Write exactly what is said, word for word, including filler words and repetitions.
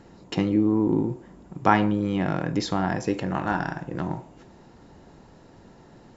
can you buy me uh this one I say cannot lah you know